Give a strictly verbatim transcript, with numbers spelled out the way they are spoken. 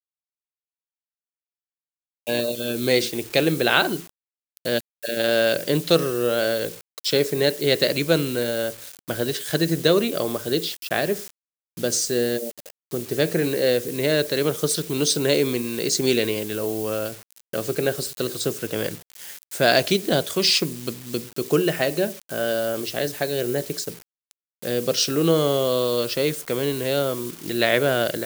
آآ ماشي نتكلّم بالعقل، آآ إنتر كنت شايف إن هي هي تقريبًا ما خدتش خدت الدوري أو ما خدتش مش عارف، بس كنت فاكر إن آآ إن هي تقريبًا خسرت من نُص النهائي من AC ميلان يعني لو لو فاكر إنها خسرت تلاتة صفر كمان، فأكيد هتخش ب ب بكل حاجة آآ مش عايزة حاجة غير إنها تكسب. آآ برشلونة شايف كمان إن هي اللاعيبة